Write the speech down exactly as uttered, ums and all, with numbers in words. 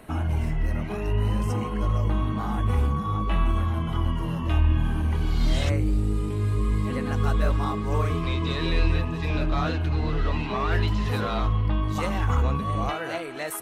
காலத்துக்கு ஒரு ரொம்ப மாடிச்சு சார் வந்து பாரு.